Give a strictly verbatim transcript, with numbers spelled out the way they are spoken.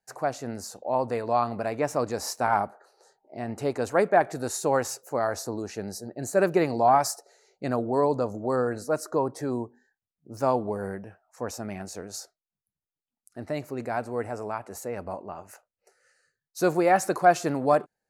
questions all day long, but I guess I'll just stop and take us right back to the source for our solutions. And instead of getting lost in a world of words, let's go to the Word for some answers. And thankfully, God's Word has a lot to say about love. So if we ask the question, what